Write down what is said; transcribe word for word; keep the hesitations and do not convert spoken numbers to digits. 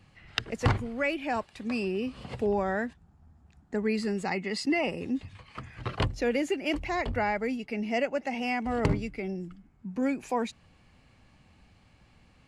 It's a great help to me for the reasons I just named. So it is an impact driver. You can hit it with a hammer or you can brute force.